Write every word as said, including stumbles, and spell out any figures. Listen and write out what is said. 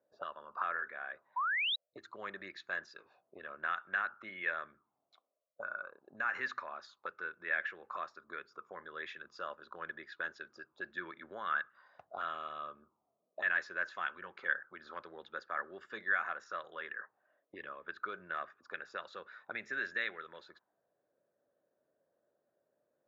myself, I'm a powder guy. It's going to be expensive, you know, not not the um, uh, not his costs, but the the actual cost of goods. The formulation itself is going to be expensive to to do what you want. Um, and I said, that's fine. We don't care. We just want the world's best powder. We'll figure out how to sell it later. You know, if it's good enough, it's going to sell. So, I mean, to this day, we're the most expensive